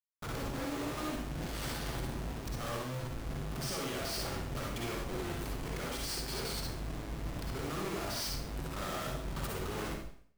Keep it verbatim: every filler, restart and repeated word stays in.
Um, so yes, I, I do not believe the conscious exists. But nonetheless, uh, I'm going